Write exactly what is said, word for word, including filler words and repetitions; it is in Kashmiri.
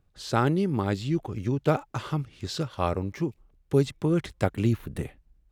سانہِ ماضی یُک یوٗتاہ اہم حصہٕ ہارُن چُھ پٔزۍ پٲٹھۍ تکلیف دہ ۔